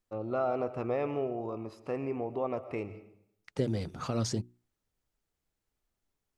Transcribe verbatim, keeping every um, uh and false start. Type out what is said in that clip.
لا انا تمام ومستني موضوعنا التاني. تمام خلاص.